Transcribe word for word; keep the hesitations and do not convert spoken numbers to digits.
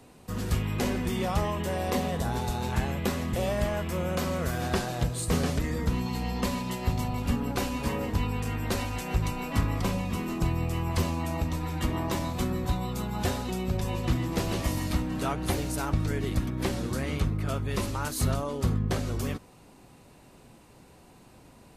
And beyond that I ever asked of you. Doctor thinks I'm pretty, the rain covers my soul, but the wind